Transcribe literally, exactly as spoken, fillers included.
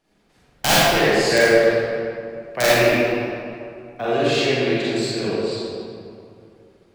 After it served by Alutian region schools.